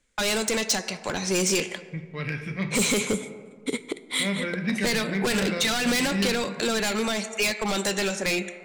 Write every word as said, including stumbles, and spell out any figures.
todavía no tiene achaques, por así decirlo. Por eso. No, pero, pero bueno, yo al menos quiero lograr mi maestría como antes de los treinta.